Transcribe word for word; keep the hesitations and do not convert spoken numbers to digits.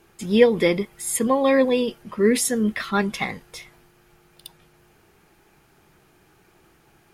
Yielded similarly gruesome content.